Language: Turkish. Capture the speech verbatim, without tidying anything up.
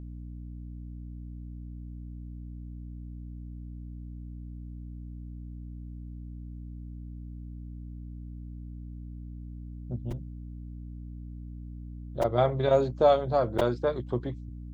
Hı hı. Ya ben birazcık daha Ümit abi birazcık daha ütopik